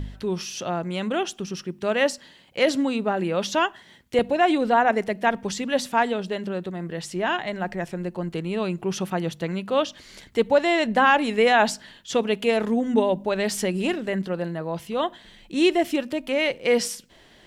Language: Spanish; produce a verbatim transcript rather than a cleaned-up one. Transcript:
tus uh, miembros, tus suscriptores, es muy valiosa. Te puede ayudar a detectar posibles fallos dentro de tu membresía en la creación de contenido, incluso fallos técnicos. Te puede dar ideas sobre qué rumbo puedes seguir dentro del negocio y decirte que es